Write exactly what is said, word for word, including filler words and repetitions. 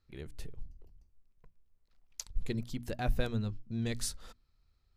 negative two. Going to keep the F M in the mix